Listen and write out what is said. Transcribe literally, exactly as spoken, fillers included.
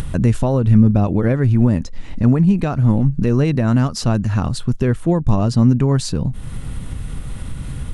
They followed him about wherever he went, and when he got home, they lay down outside the house with their forepaws on the door sill.